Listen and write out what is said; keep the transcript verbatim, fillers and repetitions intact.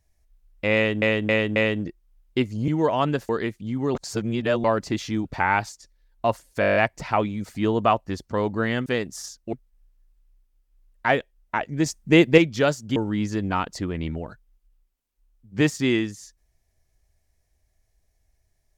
And and and and if you were on the, or if you were submitting L R tissue past affect how you feel about this program, Vince, I, I this they they just give a reason not to anymore. This is